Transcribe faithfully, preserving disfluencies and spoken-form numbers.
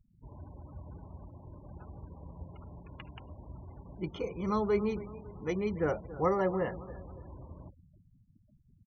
You can't, you know, they need, they need to, what do they win?